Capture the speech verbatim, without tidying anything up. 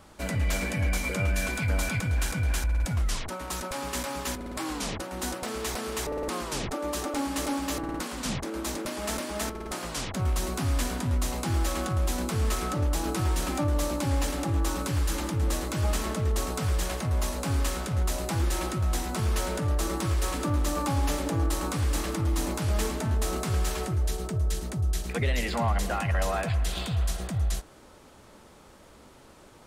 If I get any of these wrong, I'm dying in real life.